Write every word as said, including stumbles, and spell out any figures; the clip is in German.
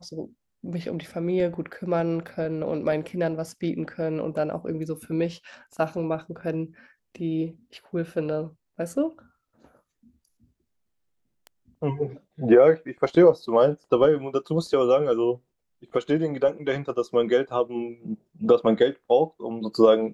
so mich um die Familie gut kümmern können und meinen Kindern was bieten können und dann auch irgendwie so für mich Sachen machen können, die ich cool finde. Weißt du? Ja, ich, ich verstehe, was du meinst. Dabei, dazu muss ich aber sagen, also ich verstehe den Gedanken dahinter, dass man Geld haben, dass man Geld braucht, um sozusagen